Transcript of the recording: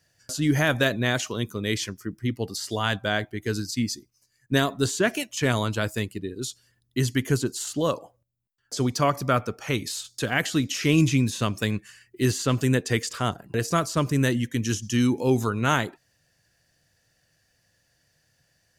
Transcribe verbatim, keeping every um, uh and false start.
So you have that natural inclination for people to slide back because it's easy. Now, the second challenge I think it is, is because it's slow. So we talked about the pace. To actually changing something is something that takes time. It's not something that you can just do overnight.